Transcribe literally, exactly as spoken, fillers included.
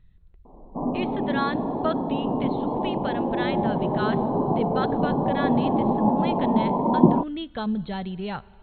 इस दौरान भगती ते सूफी परंपराएं दा विकास ते बक्ख बक्ख घरानें ते समूहें कन्नै अंदरूनी कम्म जारी रेहा।